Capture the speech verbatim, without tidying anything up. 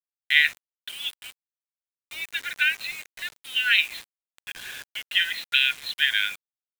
É tudo e, na verdade, é mais do que eu estava esperando.